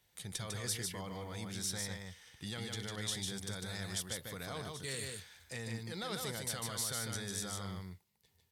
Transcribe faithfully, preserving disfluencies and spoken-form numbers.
can tell the history about him. He was just saying the younger generation just doesn't have respect for the elders. Yeah. And another thing I tell my sons is, um,